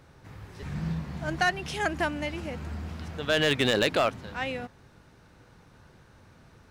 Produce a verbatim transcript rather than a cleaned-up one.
Ընտանիքի անդամների հետ։ Նվերներ գնել եք արդեն։ Այո։